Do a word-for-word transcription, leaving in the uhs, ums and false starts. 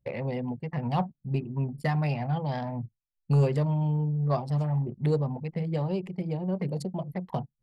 kể về một cái thằng nhóc bị cha mẹ nó là người trong, gọi sao ta, bị đưa vào một cái thế giới, cái thế giới đó thì có sức mạnh phép thuật.